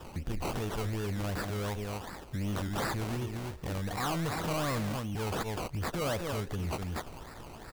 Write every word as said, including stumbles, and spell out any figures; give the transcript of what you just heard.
the big staple here in Nashville. You need to reach to me. And on the phone, you'll, you'll still have tokens.